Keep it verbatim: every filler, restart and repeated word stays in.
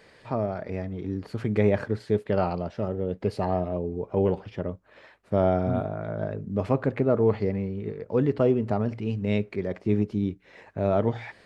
ها، يعني الصيف الجاي آخر الصيف كده على شهر تسعة أو أول عشرة. مم. فبفكر كده أروح. يعني قول لي طيب، أنت عملت إيه هناك الأكتيفيتي؟ أروح